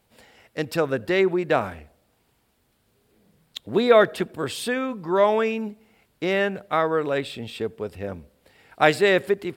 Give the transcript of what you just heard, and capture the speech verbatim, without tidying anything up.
until the day we die. We are to pursue growing in our relationship with Him. Isaiah fifty,